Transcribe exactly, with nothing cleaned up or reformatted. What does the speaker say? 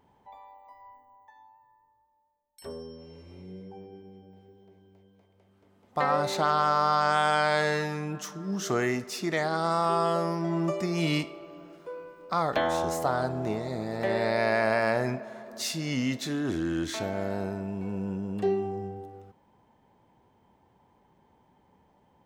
巴山出水凄凉地，二十三年弃之身。